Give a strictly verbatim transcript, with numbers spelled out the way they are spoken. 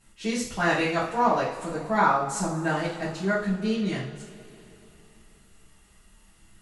She's planning a frolic for the crowd some night at your convenience.